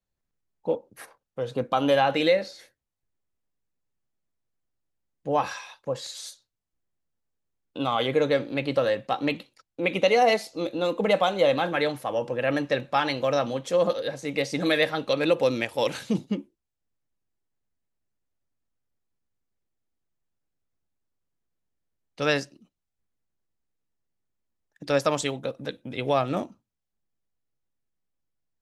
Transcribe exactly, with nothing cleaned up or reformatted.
Co- Pues es que pan de dátiles. Buah, pues. No, yo creo que me quito del pan. Me, me quitaría es. me- No comería pan y además me haría un favor, porque realmente el pan engorda mucho, así que si no me dejan comerlo, pues mejor. Entonces, entonces estamos igu- igual, ¿no?